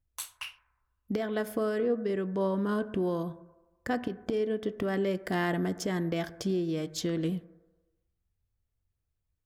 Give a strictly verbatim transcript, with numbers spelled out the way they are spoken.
Dek lapori obedo bor ma otwo ka kitedo tutwalle i kare ma can dek tye iye acoli.